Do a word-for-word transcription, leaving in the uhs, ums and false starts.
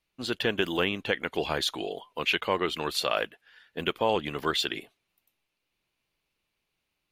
attended Lane Technical High School on Chicago's North Side and DePaul University.